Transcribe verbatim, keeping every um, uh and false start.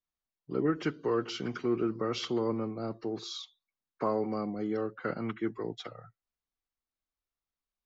Liberty ports included Barcelona, Naples, Palma, Majorca and Gibraltar.